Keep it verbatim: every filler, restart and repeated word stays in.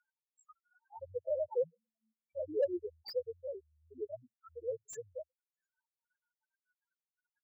horretarako baliabide izaten bai, bileran, bere zenbat.